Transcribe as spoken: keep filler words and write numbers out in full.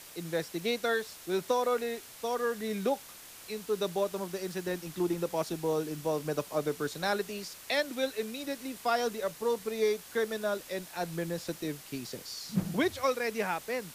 investigators will thoroughly, thoroughly look into the bottom of the incident, including the possible involvement of other personalities, and will immediately file the appropriate criminal and administrative cases, which already happened.